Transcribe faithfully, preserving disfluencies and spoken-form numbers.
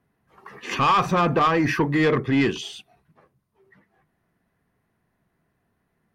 Llaeth a dau siwgr, plis.